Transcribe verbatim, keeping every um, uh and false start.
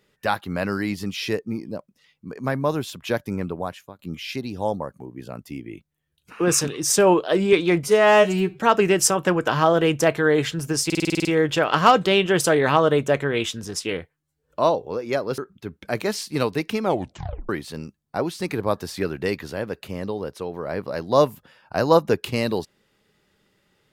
documentaries and shit. And, you know, my mother's subjecting him to watch fucking shitty Hallmark movies on T V. Listen, so uh, your dad, you probably did something with the holiday decorations this year, Joe. How dangerous are your holiday decorations this year? Oh, well, yeah. Let's. I guess, you know, they came out with stories, and I was thinking about this the other day because I have a candle that's over. I have, I love, I love the candles